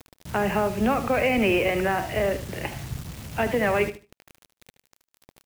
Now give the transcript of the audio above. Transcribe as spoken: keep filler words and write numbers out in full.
I have not got any in that, uh, I don't know, like...